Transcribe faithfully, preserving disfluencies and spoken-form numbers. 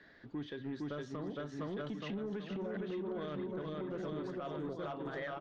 curso de administração, que tinha um vestibular no meio do ano. Então, quando eu estava na época,